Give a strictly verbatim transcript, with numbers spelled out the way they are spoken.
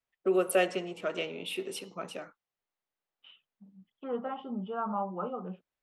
如果在经济条件允许的情况下。是，但是你知道吗？我有的时